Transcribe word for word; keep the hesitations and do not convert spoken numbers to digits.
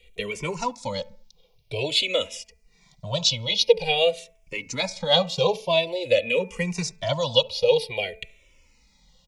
There was no help for it. Go she must. And when she reached the palace, they dressed her out so finely that no princess ever looked so smart.